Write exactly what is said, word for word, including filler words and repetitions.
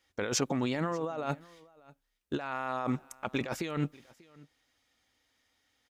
Pero eso, como ya no lo da la, la aplicación,